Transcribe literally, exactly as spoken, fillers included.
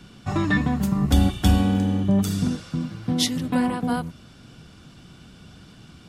Shuru